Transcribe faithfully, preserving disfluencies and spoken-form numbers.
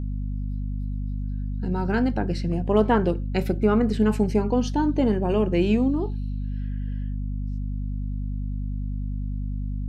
más grande para que se vea. Por lo tanto, efectivamente es una función constante en el valor de i uno.